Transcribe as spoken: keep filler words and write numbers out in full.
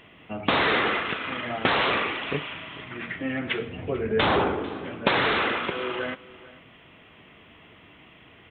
And just put it in.